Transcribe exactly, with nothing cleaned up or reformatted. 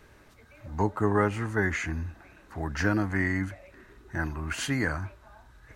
Book a reservation for Genevieve and Lucia